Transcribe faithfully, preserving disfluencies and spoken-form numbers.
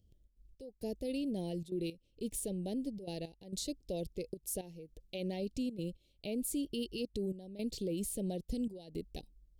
ਧੋਖਾਧੜੀ ਨਾਲ ਜੁੜੇ ਇੱਕ ਸੰਬੰਧ ਦੁਆਰਾ ਅੰਸ਼ਕ ਤੌਰ 'ਤੇ ਉਤਸ਼ਾਹਿਤ ਐੱਨ ਆਈ ਟੀ ਨੇ ਐੱਨ ਸੀ ਏ ਏ ਟੂਰਨਾਮੈਂਟ ਲਈ ਸਮਰਥਨ ਗੁਆ ਦਿੱਤਾ।